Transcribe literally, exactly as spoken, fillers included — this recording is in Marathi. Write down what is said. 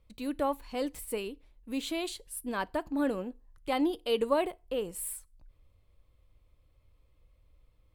इन्स्टिट्यूट ऑफ हेल्थचे विशेष स्नातक म्हणून त्यांनी एडवर्ड एस.